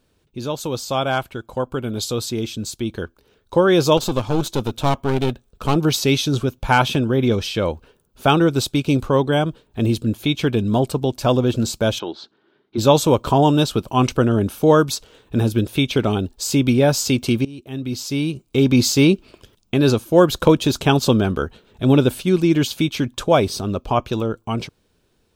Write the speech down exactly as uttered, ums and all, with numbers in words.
He's also a sought-after corporate and association speaker. Corey is also the host of the top-rated Conversations with Passion radio show, founder of the speaking program, and he's been featured in multiple television specials. He's also a columnist with Entrepreneur and Forbes and has been featured on C B S, C T V, N B C, A B C, and is a Forbes Coaches Council member and one of the few leaders featured twice on the popular Entrepreneur.